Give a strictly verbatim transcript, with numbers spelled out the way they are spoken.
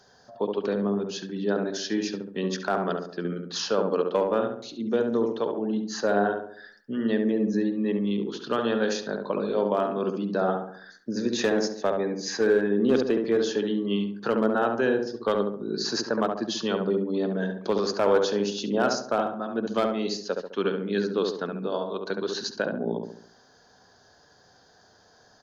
bo tutaj mamy przewidzianych sześćdziesiąt pięć kamer, w tym trzy obrotowe i będą to ulice między innymi Ustronie Leśne, Kolejowa, Norwida, Zwycięstwa, więc nie w tej pierwszej linii promenady, tylko systematycznie obejmujemy pozostałe części miasta. Mamy dwa miejsca, w którym jest dostęp do, do tego systemu.